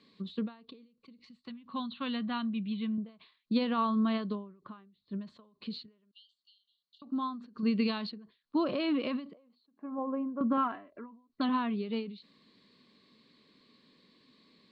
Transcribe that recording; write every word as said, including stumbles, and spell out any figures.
Belki elektrik sistemini kontrol eden bir birimde yer almaya doğru kaymıştır mesela o kişilerin mesleği. Çok mantıklıydı gerçekten. Bu ev, evet ev süpürme olayında da robotlar her yere erişiyor.